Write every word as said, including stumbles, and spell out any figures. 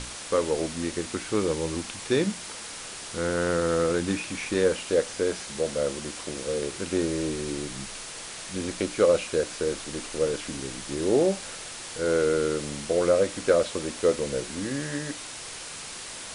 pas avoir oublié quelque chose avant de vous quitter. Euh, les fichiers H T Access, bon ben vous les trouverez, les, les écritures H T Access, vous les trouverez à la suite de la vidéo. Euh, bon, la récupération des codes, on a vu.